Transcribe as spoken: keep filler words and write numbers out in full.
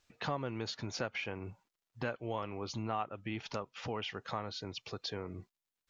Common misconception: Det one was not a beefed-up force reconnaissance platoon.